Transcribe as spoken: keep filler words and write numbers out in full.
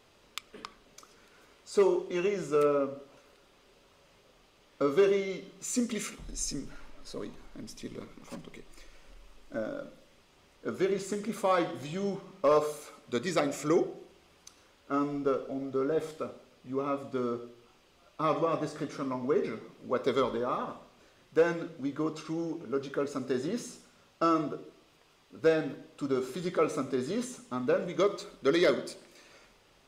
So here is a, a very simplified, sim, sorry, I'm still in front, okay. Uh, a very simplified view of the design flow. And uh, on the left, you have the hardware description language, whatever they are. Then we go through logical synthesis, and then to the physical synthesis, and then we got the layout.